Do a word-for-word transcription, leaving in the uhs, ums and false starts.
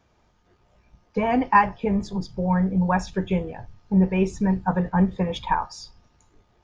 Dan Adkins was born in West Virginia, in the basement of an unfinished house.